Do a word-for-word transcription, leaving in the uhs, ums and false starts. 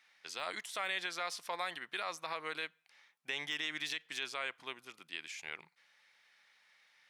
ceza. üç saniye cezası falan gibi biraz daha böyle dengeleyebilecek bir ceza yapılabilirdi diye düşünüyorum.